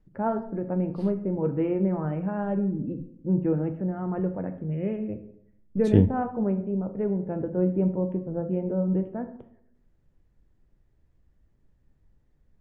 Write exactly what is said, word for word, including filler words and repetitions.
caos, pero también como el temor de me va a dejar y, y yo no he hecho nada malo para que me deje. Yo le Sí. estaba como encima preguntando todo el tiempo qué estás haciendo, dónde estás.